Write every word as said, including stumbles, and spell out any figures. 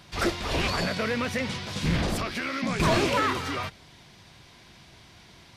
侮れません。避けられまい。